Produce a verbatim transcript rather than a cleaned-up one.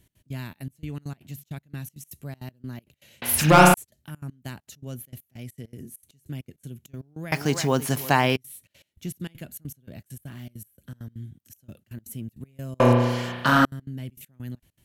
Yeah, and so you want to like just chuck a massive spread and like thrust um, that towards their faces. Just make it sort of directly, directly towards the face. Just make up some sort of exercise um, so it kind of seems real. Um, maybe throw in like